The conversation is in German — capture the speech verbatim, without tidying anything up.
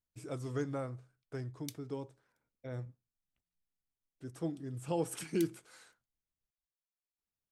Ich, also wenn dann dein Kumpel dort ähm, betrunken ins Haus geht.